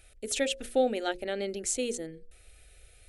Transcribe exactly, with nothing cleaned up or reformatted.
It stretched before me like an unending season.